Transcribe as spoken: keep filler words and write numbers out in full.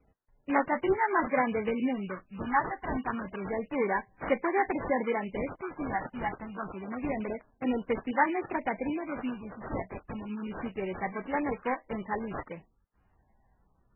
La Catrina más grande del mundo, de más de treinta metros de altura, se puede apreciar durante estos días y hasta el doce de noviembre en el Festival Nuestra Catrina dos mil diecisiete en el municipio de Zapotlanejo, en Jalisco.